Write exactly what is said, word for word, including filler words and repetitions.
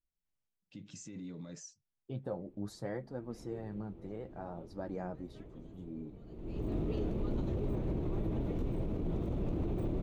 que, que seria o mais. Então, o certo é você manter as variáveis tipo de